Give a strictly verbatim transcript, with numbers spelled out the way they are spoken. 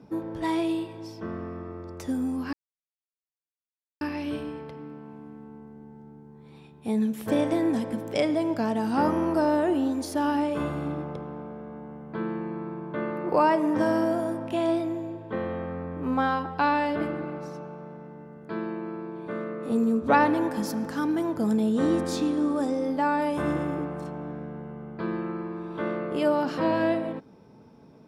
Place to hide, and I'm feeling like a feeling, got a hunger inside. One look in my eyes, and you're running, cause I'm coming, gonna eat you alive. Your heart